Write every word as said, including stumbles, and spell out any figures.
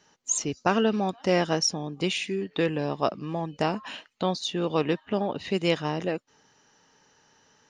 Ces parlementaires sont déchus de leur mandat tant sur le plan fédéral